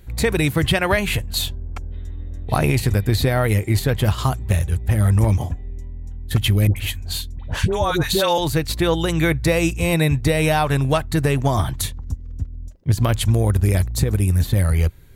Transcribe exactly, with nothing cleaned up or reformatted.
activity for generations. Why is it that this area is such a hotbed of paranormal situations? Who are the souls that still linger day in and day out, and what do they want? There's much more to the activity in this area